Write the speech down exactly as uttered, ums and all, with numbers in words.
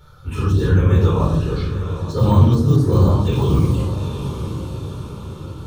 Uçuş ilerlemeye devam ediyor. Zamanımız hızlanan ekonomik